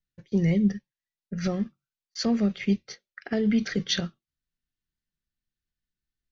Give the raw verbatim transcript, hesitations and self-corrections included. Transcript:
Pinède, vingt, cent vingt-huit Albitreccia